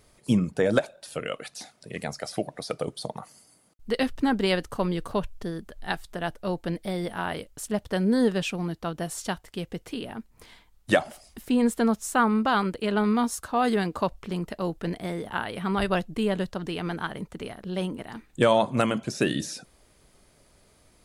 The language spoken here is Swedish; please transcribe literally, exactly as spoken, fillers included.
inte är lätt för övrigt. Det är ganska svårt att sätta upp sådana. Det öppna brevet kom ju kort tid efter att OpenAI släppte en ny version av dess ChatGPT. Ja. Finns det något samband? Elon Musk har ju en koppling till OpenAI. Han har ju varit del av det, men är inte det längre. Ja, nej men precis.